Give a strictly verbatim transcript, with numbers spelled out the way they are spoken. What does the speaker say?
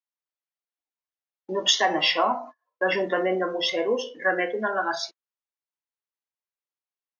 No obstant això, l'Ajuntament de Museros remet una al·legació.